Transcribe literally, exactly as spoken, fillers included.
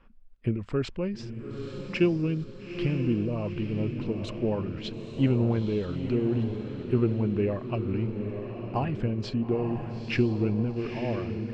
In the first place, children can be loved even at close quarters, even when they are dirty, even when they are ugly. I fancy, though, children never are ugly.